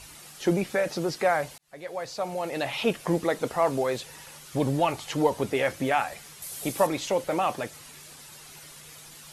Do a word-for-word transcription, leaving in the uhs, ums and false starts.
To be fair to this guy, I get why someone in a hate group like the Proud Boys would want to work with the F B I. He probably sought them out like